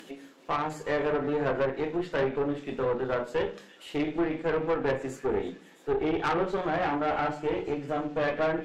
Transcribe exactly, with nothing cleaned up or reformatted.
পাঁচ এগারো দুই হাজার একুশ তারিখে অনুষ্ঠিত হতে যাচ্ছে সেই পরীক্ষার উপর বেসিস করেই। তো এই আলোচনায় আমরা আজকে এক্সাম প্যাটার্ন